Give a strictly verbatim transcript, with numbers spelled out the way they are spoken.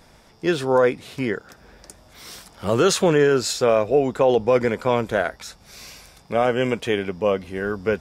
is right here. Now this one is uh, what we call a bug in a contacts. Now I've imitated a bug here, but